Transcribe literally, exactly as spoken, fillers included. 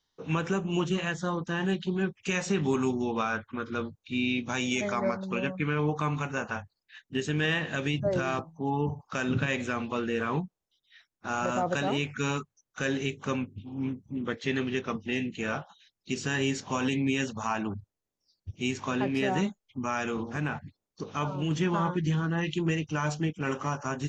मतलब मुझे ऐसा होता है ना कि मैं कैसे बोलूँ वो बात, मतलब कि भाई ये काम मत करो, जबकि मैं वो काम करता था। जैसे मैं अभी था सही। आपको कल का एग्जांपल दे रहा हूँ। आ, बताओ कल बताओ। एक कल एक कम, बच्चे ने मुझे कंप्लेन किया कि sir he is calling me as भालू, ही इज कॉलिंग मी अच्छा। एज ए भालू, है ना। तो अब हाँ मुझे वहां पे हाँ ध्यान आया कि मेरी क्लास में एक लड़का था